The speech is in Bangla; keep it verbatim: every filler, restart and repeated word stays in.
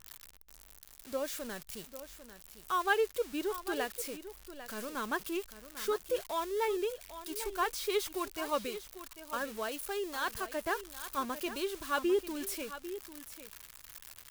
দর্শনার্থী আমার একটু বিরক্ত লাগছে কারণ আমাকে সত্যি অনলাইনে কিছু কাজ শেষ করতে হবে আর ওয়াইফাই না থাকাটা আমাকে বেশ ভাবিয়ে তুলছে।